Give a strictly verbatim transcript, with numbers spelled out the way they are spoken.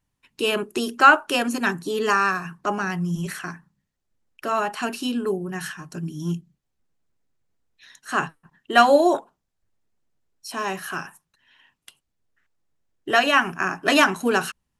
เกมตีกอล์ฟเกมสนามกีฬาประมาณนี้ค่ะก็เท่าที่รู้นะคะตัวนี้ค่ะแล้วใช่ค่ะแล้วอย่างอ่ะแล้วอย่างคุณล่ะคะ